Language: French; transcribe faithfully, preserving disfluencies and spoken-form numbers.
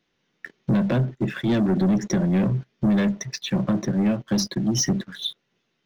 La pâte est friable de l'extérieur, mais la texture intérieure reste lisse et douce.